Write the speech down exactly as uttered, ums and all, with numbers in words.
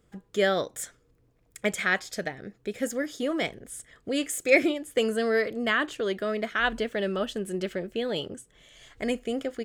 guilt attached to them because we're humans. We experience things and we're naturally going to have different emotions and different feelings. And I think if we